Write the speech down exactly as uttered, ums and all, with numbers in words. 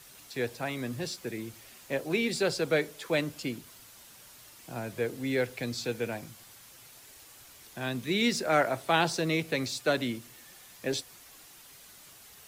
to a time in history, it leaves us about twenty uh, that we are considering. And these are a fascinating study. It's